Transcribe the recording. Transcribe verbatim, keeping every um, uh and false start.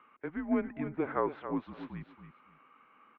Everyone in the house was asleep.